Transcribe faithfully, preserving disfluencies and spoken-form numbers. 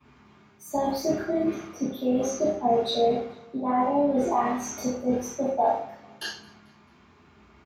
Subsequent to Kay's departure, Natter was asked to fix the book.